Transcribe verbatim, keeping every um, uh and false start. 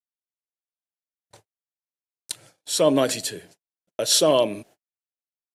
Psalm ninety-two, a psalm